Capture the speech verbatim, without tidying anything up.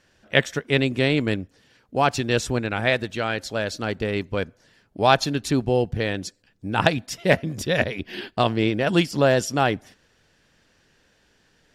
extra inning game. And watching this one, and I had the Giants last night, Dave, but watching the two bullpens night and day, I mean, at least last night,